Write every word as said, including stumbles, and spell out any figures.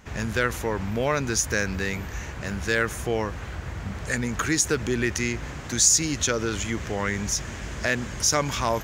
and therefore more understanding, and therefore an increased ability to see each other's viewpoints and somehow